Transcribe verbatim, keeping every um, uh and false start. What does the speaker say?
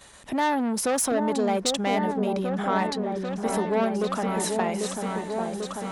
Panarin was also a middle-aged man of medium height, with a worn look on his face.